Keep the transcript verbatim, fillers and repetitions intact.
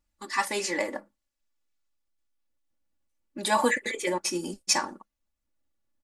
喝咖啡之类的。你觉得会受这些东西影响吗？